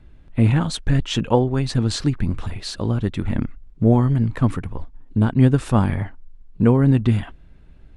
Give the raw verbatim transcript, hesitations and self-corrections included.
A house pet should always have a sleeping place allotted to him, warm and comfortable, not near the fire, nor in the damp.